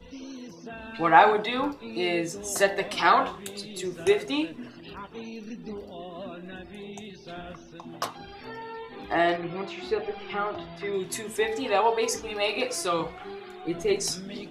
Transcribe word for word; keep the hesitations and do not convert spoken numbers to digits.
what I would do is set the count to two fifty. And once you set the count to two fifty, that will basically make it so it takes